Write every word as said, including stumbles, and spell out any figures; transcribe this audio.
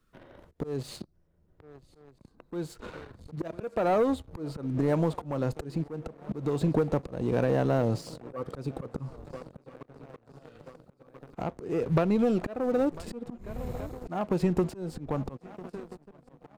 Pues, pues ya preparados, pues saldríamos como a las tres cincuenta, dos cincuenta para llegar allá a las cuatro, casi cuatro. Ah, eh, van a ir en el carro, ¿verdad? ¿Es cierto? Ah, pues sí, entonces en cuanto